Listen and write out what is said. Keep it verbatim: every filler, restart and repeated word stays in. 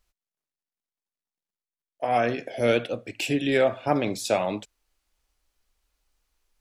I heard a peculiar humming sound.